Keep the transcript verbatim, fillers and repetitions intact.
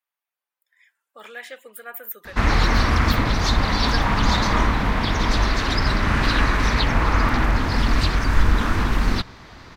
Horrelaxe funtzionatzen zuten.